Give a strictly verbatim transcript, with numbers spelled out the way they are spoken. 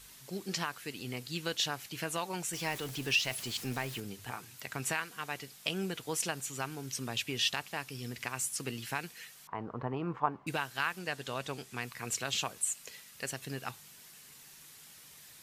Guten Tag für die Energiewirtschaft, die Versorgungssicherheit und die Beschäftigten bei Uniper. Der Konzern arbeitet eng mit Russland zusammen, um zum Beispiel Stadtwerke hier mit Gas zu beliefern. Ein Unternehmen von überragender Bedeutung, meint Kanzler Scholz. Deshalb findet auch